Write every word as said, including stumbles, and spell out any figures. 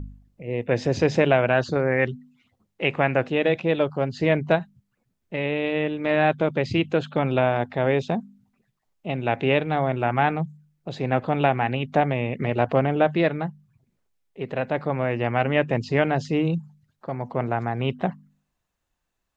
Eh, pues ese es el abrazo de él. Y cuando quiere que lo consienta, él me da topecitos con la cabeza en la pierna o en la mano, o si no con la manita me, me la pone en la pierna y trata como de llamar mi atención así, como con la manita.